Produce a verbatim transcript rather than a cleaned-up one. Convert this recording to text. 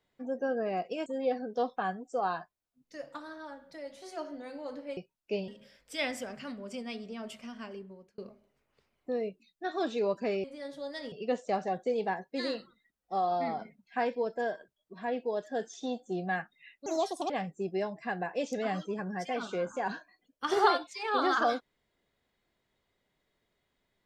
这个的耶，因为其实也很多反转。对啊，对，确实有很多人跟我推，给既然喜欢看魔戒，那一定要去看哈利波特。对，那或许我可以既然说，那你一个小小建议吧，毕竟呃，嗯哈利波特哈利波特七集嘛，你也许前面两集不用看吧，因为前面两集他们还在学校，啊，对，这样啊，你就从